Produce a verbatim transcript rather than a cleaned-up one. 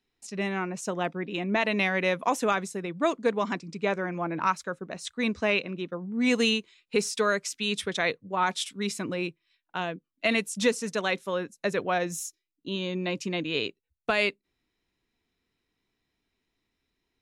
in on a celebrity and meta-narrative. Also, obviously, they wrote Good Will Hunting together and won an Oscar for Best Screenplay and gave a really historic speech, which I watched recently. Uh, and it's just as delightful as, as it was in nineteen ninety-eight. But